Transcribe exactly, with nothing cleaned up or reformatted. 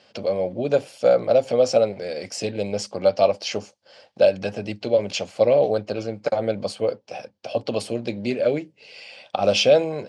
تبقى موجودة في ملف مثلًا Excel الناس كلّها تعرف تشوفه، لأ الdata دي بتبقى متشفرة وأنت لازم تعمل باسور تح تحط password كبير أوي علشان